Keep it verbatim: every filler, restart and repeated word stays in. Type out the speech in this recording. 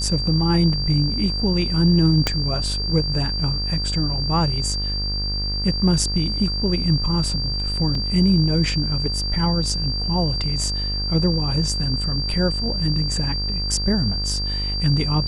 states of the mind being equally unknown to us with that of external bodies, it must be equally impossible to form any notion of its powers and qualities otherwise than from careful and exact experiments and the observation